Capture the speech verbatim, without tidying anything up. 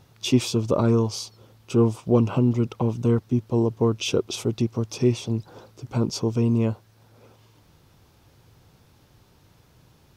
chiefs of the Isles drove one hundred of their people aboard ships for deportation to Pennsylvania.